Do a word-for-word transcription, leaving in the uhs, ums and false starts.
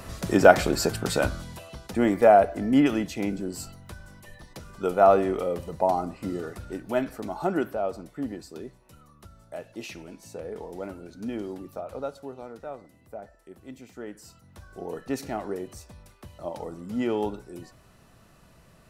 is actually six percent. Doing that immediately changes the value of the bond here. It went from one hundred thousand previously at issuance, say, or when it was new, we thought, oh, that's worth one hundred thousand. In fact, if interest rates or discount rates uh, or the yield is